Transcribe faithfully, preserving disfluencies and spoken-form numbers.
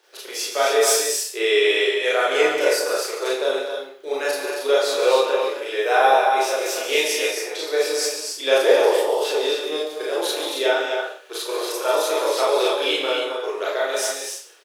Las principales eh, herramientas con las que cuentan una estructura sobre otra que le da esa resiliencia que muchas veces, y las vemos, ¿no? O sea, tenemos que lidiar pues, con los estragos que causamos del clima, por huracanes,